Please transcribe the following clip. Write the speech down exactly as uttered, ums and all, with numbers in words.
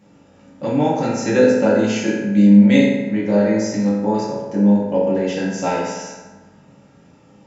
A more considered study should be made regarding Singapore's optimal population size